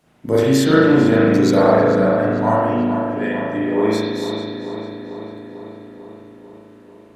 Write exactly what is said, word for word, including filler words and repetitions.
But he certainly didn't desire that in harmony with the Oasis.